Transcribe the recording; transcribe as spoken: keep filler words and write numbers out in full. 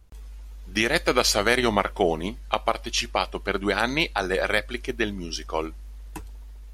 Diretta da Saverio Marconi, ha partecipato per due anni alle repliche del musical.